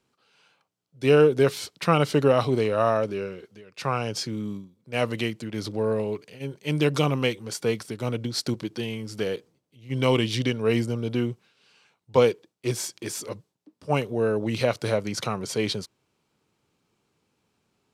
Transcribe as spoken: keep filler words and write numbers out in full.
they're they're f- trying to figure out who they are. They're they're trying to navigate through this world, and, and they're gonna make mistakes. They're gonna do stupid things that you know that you didn't raise them to do. But it's it's a point where we have to have these conversations.